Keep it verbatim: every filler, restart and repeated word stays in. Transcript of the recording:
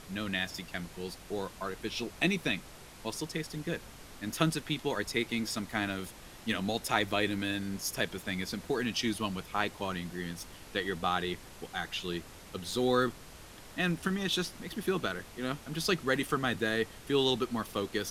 no nasty chemicals or artificial anything, while still tasting good. And tons of people are taking some kind of, you know, multivitamins type of thing. It's important to choose one with high quality ingredients that your body will actually absorb. And for me, it just makes me feel better. You know, I'm just like ready for my day, feel a little bit more focused.